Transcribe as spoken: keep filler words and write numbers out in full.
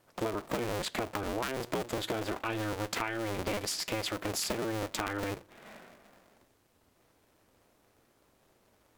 whoever put in this cut by Lions, both those guys are either retiring in Davis's case or considering retirement.